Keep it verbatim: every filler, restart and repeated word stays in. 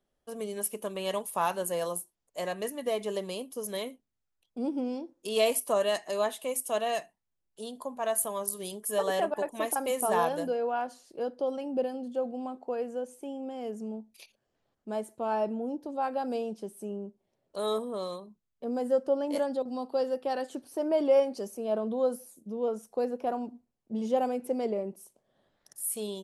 meninas que também eram fadas, aí elas. Era a mesma ideia de elementos, né? Uhum. E a história, eu acho que a história, em comparação às Winx, ela Sabe que era um agora pouco que você mais tá me falando, pesada. eu acho, eu tô lembrando de alguma coisa assim mesmo. Mas, pá, é muito vagamente, assim. Aham. Eu- mas eu tô É, lembrando de alguma coisa que era, tipo, semelhante, assim. Eram duas, duas coisas que eram ligeiramente semelhantes. sim.